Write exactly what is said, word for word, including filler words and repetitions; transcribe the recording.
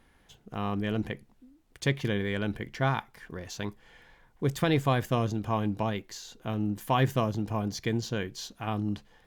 um, the Olympic, particularly the Olympic track racing, with twenty-five thousand pound bikes and five thousand pound skin suits and